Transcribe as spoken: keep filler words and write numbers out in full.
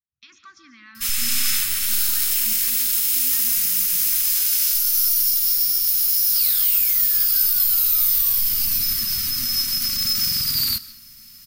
Es considerada como una de las mejores cantantes chinas de la noche.